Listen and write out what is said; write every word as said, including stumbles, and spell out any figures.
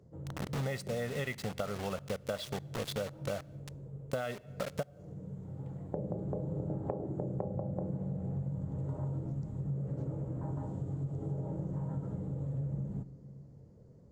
meistä ei erikseen tarvitse huolehtia tässä suhteessa, että tämä, tämä